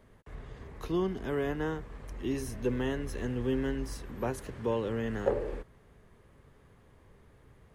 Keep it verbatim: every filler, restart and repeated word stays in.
Clune Arena is the men's and women's basketball arena.